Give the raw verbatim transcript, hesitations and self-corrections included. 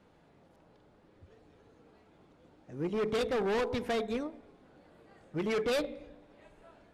Will you take a vote if I give? Will you take?